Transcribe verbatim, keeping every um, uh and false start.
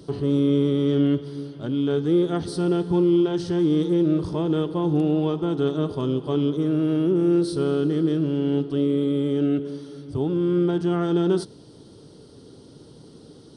الذي أحسن كل شيء خلقه وبدأ خلق الإنسان من طين ثم جعل نسله